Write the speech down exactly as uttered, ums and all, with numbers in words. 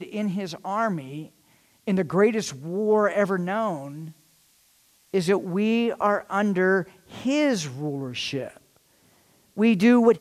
in his army in the greatest war ever known is that we are under his rulership. We do what